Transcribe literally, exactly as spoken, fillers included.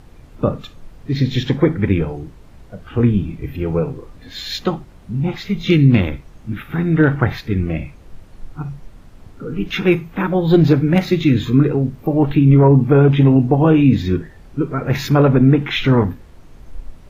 But this is just a quick video, a plea if you will, to stop messaging me and friend requesting me. I've got literally thousands of messages from little fourteen year old virginal boys who look like they smell of a mixture of